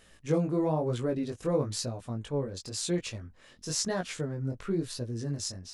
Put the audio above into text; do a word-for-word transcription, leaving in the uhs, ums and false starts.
Joam Garral was ready to throw himself on Torres to search him, to snatch from him the proofs of his innocence.